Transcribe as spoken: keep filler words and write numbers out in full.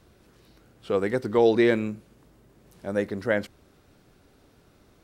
So they get the gold in and they can transfer